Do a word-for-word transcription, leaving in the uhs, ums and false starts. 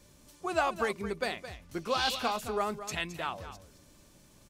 Without breaking the bank, the glass costs around ten dollars.